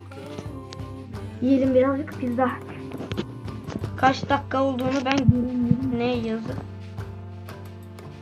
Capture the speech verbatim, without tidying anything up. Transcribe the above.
Yiyelim birazcık pizza. Kaç dakika olduğunu ben göremiyorum. Ne yazık.